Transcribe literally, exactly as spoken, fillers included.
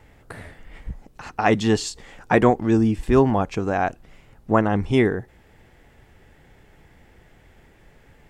I just, I don't really feel much of that when I'm here.